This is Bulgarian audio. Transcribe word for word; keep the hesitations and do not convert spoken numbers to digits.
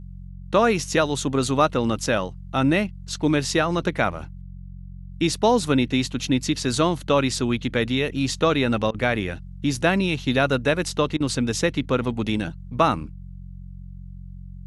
То е изцяло с образователна цел, а не с комерциална такава. Използваните източници в сезон втори са Уикипедия и История на България, издание хиляда деветстотин осемдесет и първа година, БАН.